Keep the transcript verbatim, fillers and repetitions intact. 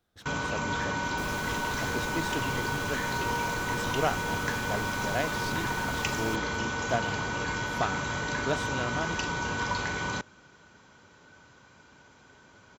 Responsabilità di tutti, ma che spesso viene vista trascurata da interessi, ascolti, danaro, fame, classe nella mano.